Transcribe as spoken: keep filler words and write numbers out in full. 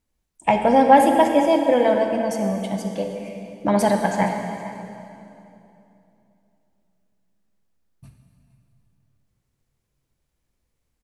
Hay cosas básicas que sé, pero la verdad que no sé mucho, así que vamos a repasar.